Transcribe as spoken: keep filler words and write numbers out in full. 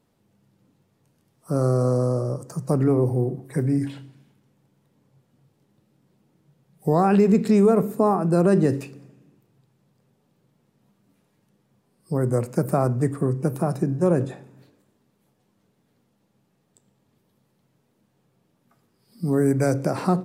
تطلعه كبير. وأعلي ذكري وارفع درجتي، وإذا ارتفع الذكر ارتفعت الدرجة، وإذا تحقق